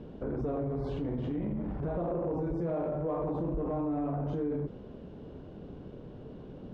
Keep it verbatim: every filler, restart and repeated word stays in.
zawód śmieci. Taka propozycja była konsultowana czy